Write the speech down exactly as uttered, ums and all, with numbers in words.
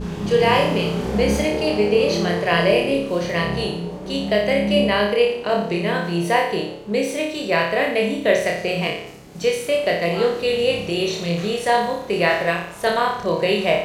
जुलाई में मिस्र के विदेश मंत्रालय ने घोषणा की कि कतर के नागरिक अब बिना वीज़ा के मिस्र की यात्रा नहीं कर सकते हैं, जिससे कतरियों के लिए देश में वीज़ा मुक्त यात्रा समाप्त हो गई है।